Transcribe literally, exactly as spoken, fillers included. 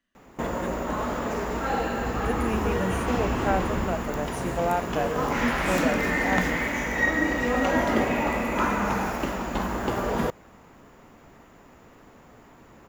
Dydw i ddim yn siŵr pa ddiwrnod oeddet ti fel arfer wedi cyrraedd i canu.